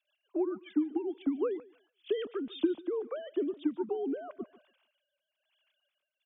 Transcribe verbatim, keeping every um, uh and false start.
Or too little too late. San Francisco back in the Super Bowl now.